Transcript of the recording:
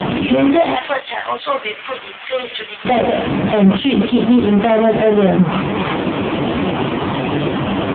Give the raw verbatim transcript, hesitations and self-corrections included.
User efforts have also been put in place to detect and treat kidney impairment earlier.